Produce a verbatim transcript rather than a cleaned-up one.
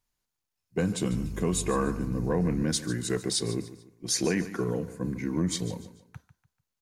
Benton co-starred in the Roman Mysteries episode "The Slave Girl from Jerusalem".